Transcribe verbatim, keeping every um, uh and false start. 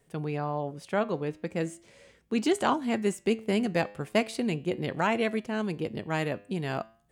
and we all struggle with, because we just all have this big thing about perfection and getting it right every time and getting it right up, you know,